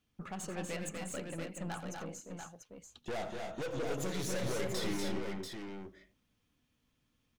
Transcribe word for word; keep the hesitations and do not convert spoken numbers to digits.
impressive advancements like in, in that whole space. In that whole space. Yeah, yeah. Yep. Let's actually segue to to